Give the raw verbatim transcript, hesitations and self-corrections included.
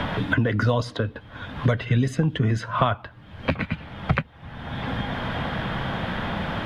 and exhausted, but he listened to his heart.